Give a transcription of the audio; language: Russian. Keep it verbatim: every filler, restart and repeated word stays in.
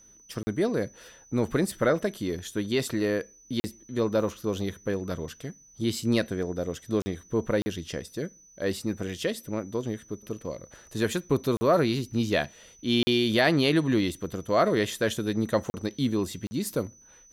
черно-белые, но, в принципе, правила такие, что если есть велодорожка, ты должен ехать по велодорожке, если нет велодорожки, ты должен ехать по проезжей части, а если нет проезжей части, ты должен ехать по тротуару. То есть вообще-то по тротуару ездить нельзя. И я не люблю ездить по тротуару, я считаю, что это некомфортно и велосипедистам,